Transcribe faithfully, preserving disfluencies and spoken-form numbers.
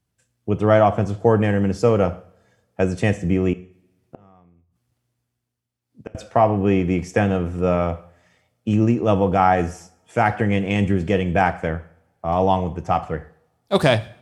with the right offensive coordinator in Minnesota, has a chance to be elite. Um, that's probably the extent of the elite level guys, factoring in Andrews getting back there, uh, along with the top three. Okay.